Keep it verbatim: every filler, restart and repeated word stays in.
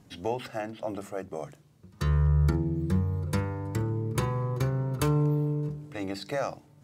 Both hands on the fretboard. Playing a scale.